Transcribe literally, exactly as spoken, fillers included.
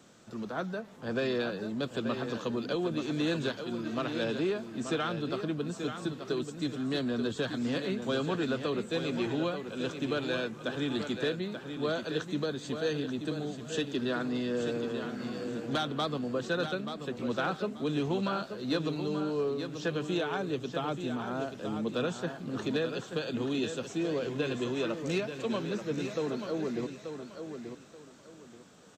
المتعدة هذا يمثل مرحلة القبول الأول. اللي ينجح في المرحلة هذه يصير عنده تقريبا نسبة ستة وستين بالمئة من النجاح النهائي، ويمر إلى الدور الثاني اللي هو الاختبار التحرير الكتابي والاختبار الشفاهي اللي يتم بشكل يعني بعد بعضها مباشرة بشكل متعاقب، واللي هما يضمنوا شفافية عالية في التعاطي مع المترشح من خلال إخفاء الهوية الشخصية وإبدالها بهوية رقمية. ثم بالنسبة للدور الأول